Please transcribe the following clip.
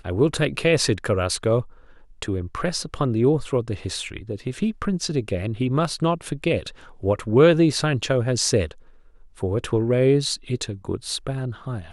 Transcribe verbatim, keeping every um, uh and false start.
I will take care, said Carrasco, to impress upon the author of the history that if he prints it again, he must not forget what worthy Sancho has said, for it will raise it a good span higher.